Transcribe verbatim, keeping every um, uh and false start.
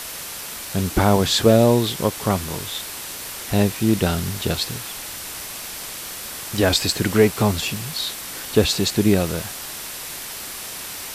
When power swells or crumbles, have you done justice? Justice to the great conscience, justice to the other.